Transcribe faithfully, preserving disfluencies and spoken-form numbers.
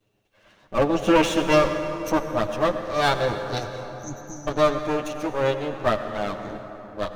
Bu süreçte de çok maç var. Yani burada ülke için çok önemli bir partner aldı.